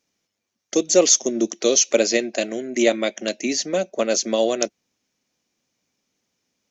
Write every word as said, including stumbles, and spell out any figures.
Tots els conductors presenten un diamagnetisme quan es mouen a